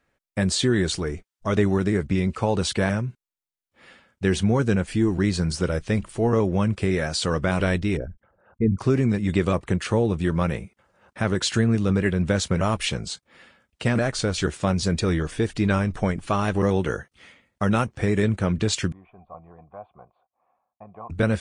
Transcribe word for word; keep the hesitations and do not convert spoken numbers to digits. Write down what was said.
And seriously, are they worthy of being called a scam? There's more than a few reasons that I think four oh one K's are a bad idea, including that you give up control of your money, have extremely limited investment options, can't access your funds until you're fifty-nine point five or older, are not paid income distributions on your investments, and don't benefit